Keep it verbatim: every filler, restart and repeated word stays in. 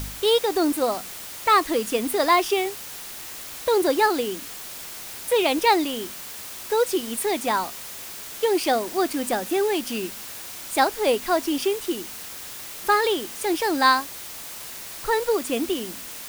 第一个动作，大腿前侧拉伸。动作要领：自然站立，勾起一侧脚，用手握住脚尖位置，小腿靠近身体，发力向上拉，髋部前顶，